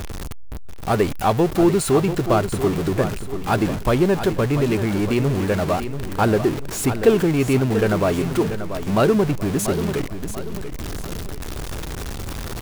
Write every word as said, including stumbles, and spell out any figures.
அதை அவ்வப்போது சோதித்து பார்த்துக் கொள்வதுடன் அதில் பயனற்ற படிநிலைகள் ஏதேனும் உள்ளனவா அல்லது சிக்கல்கள் ஏதேனும் உள்ளனவா என்றும் மறுமதிப்பீடு செய்யுங்கள்.